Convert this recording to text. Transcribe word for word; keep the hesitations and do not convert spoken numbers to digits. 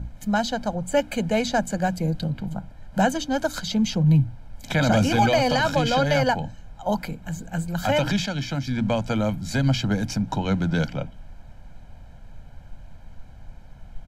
מה שאתה רוצה כדי שההצגה תהיה יותר טובה. ואז יש שני תרחישים שונים. כן, אבל זה לא התרחיש שהיה פה. אוקיי, אז, אז לכן... התרחיש הראשון שדיברת עליו, זה מה שבעצם קורה בדרך כלל.